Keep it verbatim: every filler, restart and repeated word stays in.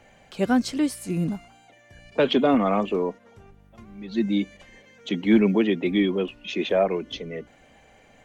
개간 칠릴 수 있나? 사실은 알아서 미지디 저 규른 보지 되게 요가 시샤로 지네